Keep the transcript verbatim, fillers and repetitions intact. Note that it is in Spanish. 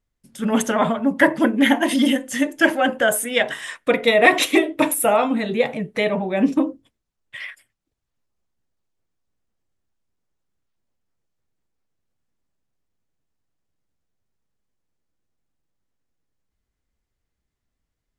Tú no has trabajado nunca con nadie, esto es fantasía, porque era que pasábamos el día entero jugando.